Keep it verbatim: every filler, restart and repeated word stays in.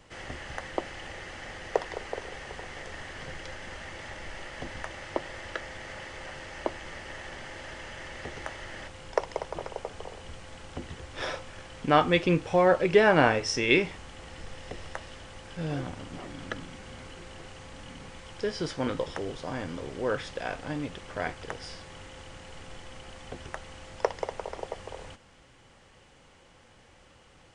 Not making par again, I see. Um, this is one of the holes I am the worst at. I need to practice.